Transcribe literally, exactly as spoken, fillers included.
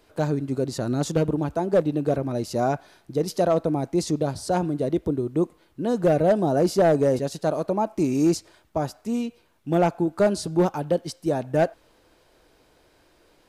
Kawin juga di sana, sudah berumah tangga di negara Malaysia, jadi secara otomatis sudah sah menjadi penduduk negara Malaysia, guys. Ya, secara otomatis pasti melakukan sebuah adat istiadat